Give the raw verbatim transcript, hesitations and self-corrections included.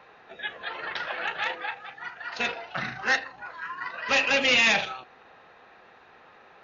Let, let, let me ask